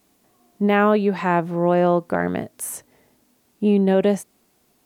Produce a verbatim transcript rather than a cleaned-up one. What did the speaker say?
Now you have royal garments. You notice